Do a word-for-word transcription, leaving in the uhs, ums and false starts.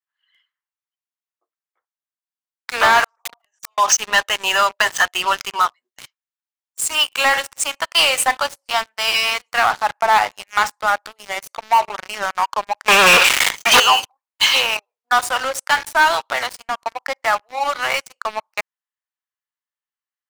Claro, eso sí me ha tenido pensativo últimamente. Sí, claro, es que siento que esa cuestión de trabajar para alguien más toda tu vida es como aburrido, ¿no? Como que llega un Sí, punto que no solo es cansado, pero sino como que te aburres y como